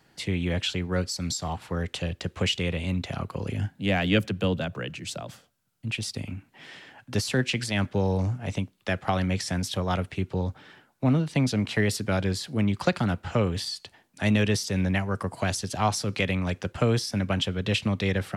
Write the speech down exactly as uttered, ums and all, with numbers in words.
to you actually wrote some software to to push data into Algolia. Yeah, you have to build that bridge yourself. Interesting. The search example, I think that probably makes sense to a lot of people. One of the things I'm curious about is when you click on a post, I noticed in the network request, it's also getting like the posts and a bunch of additional data from